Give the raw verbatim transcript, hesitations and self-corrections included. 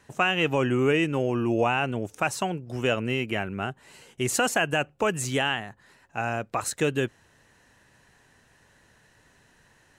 Faire évoluer nos lois, nos façons de gouverner également. Et ça, ça date pas d'hier. Euh, parce que de